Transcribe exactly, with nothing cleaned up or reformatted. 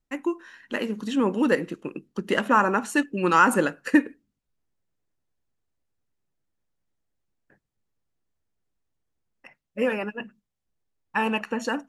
معاكوا. لا انت ما كنتيش موجوده، انت كنت قافله على نفسك ومنعزله. ايوه يعني انا انا اكتشفت